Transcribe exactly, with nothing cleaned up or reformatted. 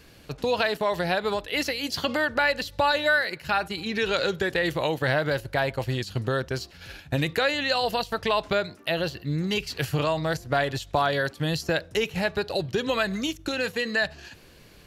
het toch even over hebben. Want is er iets gebeurd bij de Spire? Ik ga het hier iedere update even over hebben. Even kijken of hier iets gebeurd is. En ik kan jullie alvast verklappen. Er is niks veranderd bij de Spire. Tenminste, ik heb het op dit moment niet kunnen vinden.